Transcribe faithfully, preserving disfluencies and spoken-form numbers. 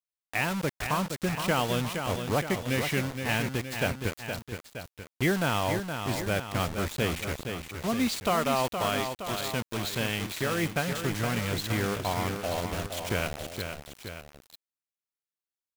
and the constant challenge of recognition and acceptance. Here now is that conversation. Let me start out by just simply saying, Jerry, thanks for joining us here on All That's Jazz.